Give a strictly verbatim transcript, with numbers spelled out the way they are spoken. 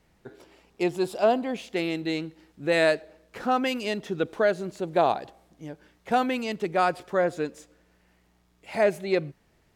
is this understanding that coming into the presence of God, you know, coming into God's presence has the